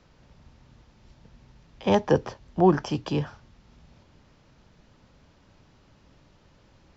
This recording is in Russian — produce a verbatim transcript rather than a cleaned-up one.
этот мультики